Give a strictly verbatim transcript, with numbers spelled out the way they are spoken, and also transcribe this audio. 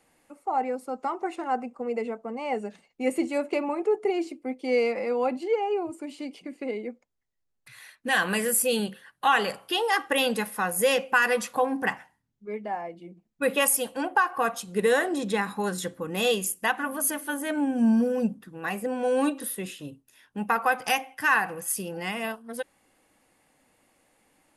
fora. E eu sou tão apaixonada em comida japonesa. E esse dia eu fiquei muito triste, porque eu odiei o sushi que veio. Não, mas assim, olha, quem aprende a fazer, para de comprar. Verdade. Porque assim, um pacote grande de arroz japonês dá para você fazer muito, mas muito sushi. Um pacote é caro, assim, né?